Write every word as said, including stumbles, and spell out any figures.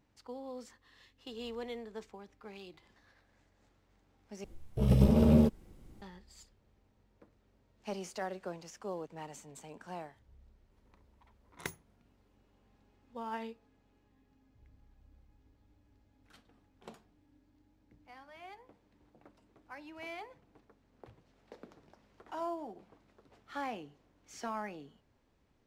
Schools. He, he went into the fourth grade. Was he? Yes. Had he started going to school with Madison Saint Clair? Why? Ellen? Are you in? Oh, hi. Sorry.